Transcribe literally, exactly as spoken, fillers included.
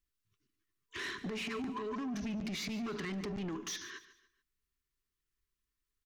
Deixeu-ho coure uns vint-i-cinc o trenta minuts.